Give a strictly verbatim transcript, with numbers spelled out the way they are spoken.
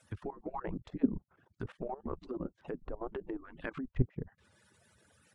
Before morning, too, the form of Lilith had dawned anew in every picture.